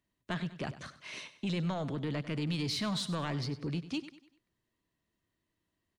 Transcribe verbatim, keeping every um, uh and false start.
Paris quatre. Il est membre de l'Académie des sciences morales et politiques,